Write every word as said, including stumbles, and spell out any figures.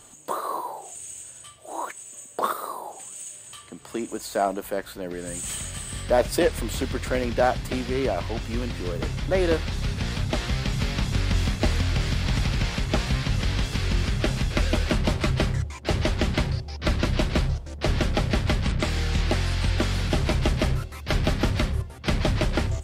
Complete with sound effects and everything. That's it from Super Training dot T V. I hope you enjoyed it. Later.